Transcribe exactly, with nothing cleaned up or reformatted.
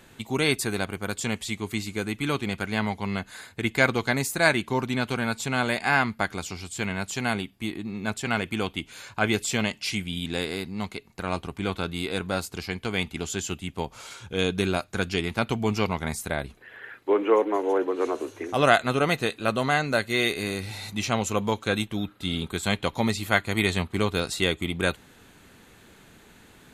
Sicurezza e della preparazione psicofisica dei piloti. Ne parliamo con Riccardo Canestrari, coordinatore nazionale A N P A C, l'Associazione Nazionale, Pi, Nazionale Piloti Aviazione Civile, nonché tra l'altro pilota di Airbus trecentoventi, lo stesso tipo eh, della tragedia. Intanto buongiorno Canestrari. Buongiorno a voi, buongiorno a tutti. Allora, naturalmente la domanda che eh, diciamo sulla bocca di tutti in questo momento è come si fa a capire se un pilota sia equilibrato?